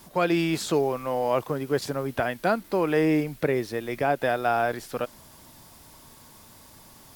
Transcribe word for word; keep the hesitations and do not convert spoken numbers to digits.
Quali sono alcune di queste novità? Intanto le imprese legate alla ristorazione